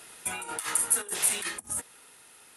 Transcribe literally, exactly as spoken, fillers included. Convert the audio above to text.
To the team.